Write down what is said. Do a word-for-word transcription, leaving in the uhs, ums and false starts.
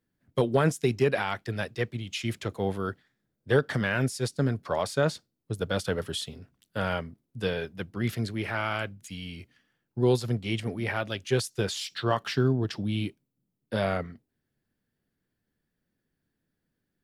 But once they did act and that deputy chief took over, their command system and process was the best I've ever seen. Um, the the briefings we had, the rules of engagement we had, like just the structure which we um,